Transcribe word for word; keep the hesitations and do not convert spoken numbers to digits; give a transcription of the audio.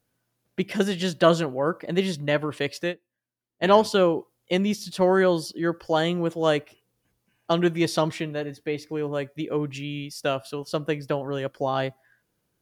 because it just doesn't work, and they just never fixed it. And yeah. also, in these tutorials, you're playing with, like, under the assumption that it's basically, like, the O G stuff, so some things don't really apply.